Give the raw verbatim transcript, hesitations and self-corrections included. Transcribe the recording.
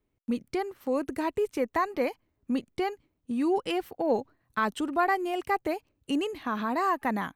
ᱢᱤᱫᱴᱟᱝ ᱯᱷᱟᱹᱫᱽ ᱜᱷᱟᱹᱴᱤ ᱪᱮᱛᱟᱱ ᱨᱮ ᱢᱤᱫᱴᱟᱝ ᱤᱭᱩ ᱮᱯᱷ ᱳ ᱟᱹᱪᱩᱨ ᱵᱟᱲᱟ ᱧᱮᱞ ᱠᱟᱛᱮ ᱤᱧᱤᱧ ᱦᱟᱦᱟᱲᱟ ᱟᱠᱟᱱᱟ ᱾